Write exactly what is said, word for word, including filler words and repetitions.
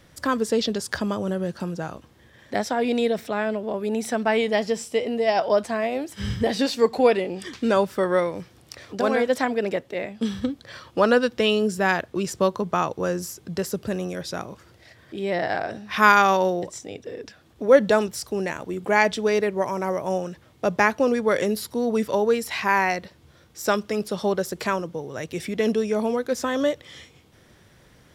This conversation just come out whenever it comes out. That's how you need a fly on the wall. We need somebody that's just sitting there at all times, that's just recording. No, for real. Don't One worry, of, the time we're going to get there. One of the things that we spoke about was disciplining yourself. Yeah. How it's needed. We're done with school now. We've graduated. We're on our own. But back when we were in school, we've always had something to hold us accountable. Like if you didn't do your homework assignment,